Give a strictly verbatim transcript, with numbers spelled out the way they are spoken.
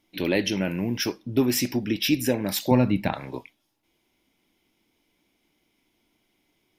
legge un annuncio dove si pubblicizza una scuola di tango.